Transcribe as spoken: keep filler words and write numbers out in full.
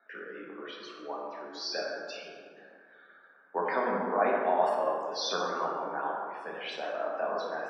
chapter eight, verses one through seventeen. We're coming right off of the Sermon on the Mount. We finished that up. That was Matthew